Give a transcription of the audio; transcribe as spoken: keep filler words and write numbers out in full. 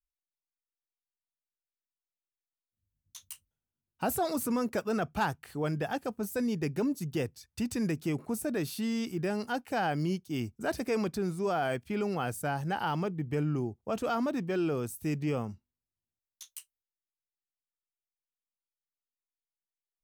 Hassan Usman Katsina Park, wanda aka fi sani da Gamji Gate, titin da ke kusa da shi idan aka miƙe za ta kai mutum zuwa filin wasa na Ahmadu Bello, wato Ahmadu Bello Stadium.